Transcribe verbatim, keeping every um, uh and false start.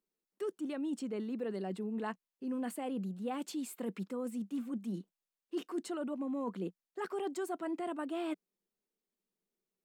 Tutti gli amici del Libro della Giungla in una serie di dieci strepitosi D V D. Il cucciolo d'uomo Mowgli, la coraggiosa pantera Bagheera.